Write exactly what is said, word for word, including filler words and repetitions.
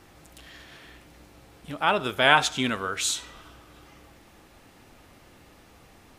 You know, out of the vast universe,